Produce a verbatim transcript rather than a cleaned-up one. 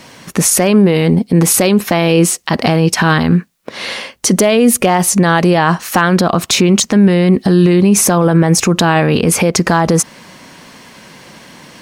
of the same moon in the same phase at any time. Today's guest, Nadia, founder of Tune to the Moon, a lunisolar menstrual diary, is here to guide us